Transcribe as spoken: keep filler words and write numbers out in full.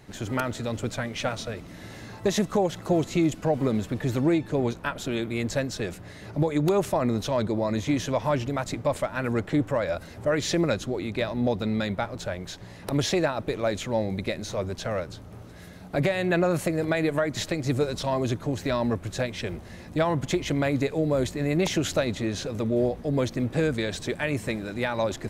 This was mounted onto a tank chassis. This, of course, caused huge problems because the recoil was absolutely intensive. And what you will find on the Tiger one is use of a hydrodynamic buffer and a recuperator, very similar to what you get on modern main battle tanks. And we'll see that a bit later on when we get inside the turret. Again, another thing that made it very distinctive at the time was, of course, the armour protection. The armour protection made it almost, in the initial stages of the war, almost impervious to anything that the Allies could